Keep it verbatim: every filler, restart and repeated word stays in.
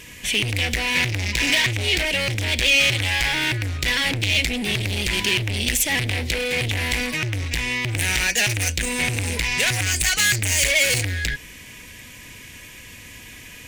Fikaba gafi baro kadera na devini devi sanavera na da fatu ya